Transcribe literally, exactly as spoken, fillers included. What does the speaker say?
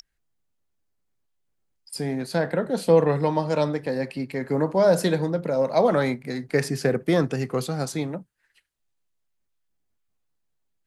Sí, o sea, creo que zorro es lo más grande que hay aquí, que, que uno pueda decir es un depredador. Ah, bueno, y que, que si serpientes y cosas así, ¿no?